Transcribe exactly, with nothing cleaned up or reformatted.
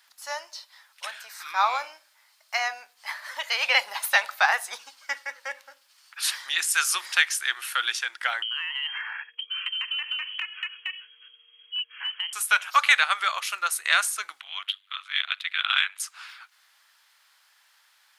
sind und die Frauen ähm, regeln das dann quasi. Mir ist der Subtext eben völlig entgangen. Das ist dann, okay, da haben wir auch schon das erste Gebot, quasi Artikel eins.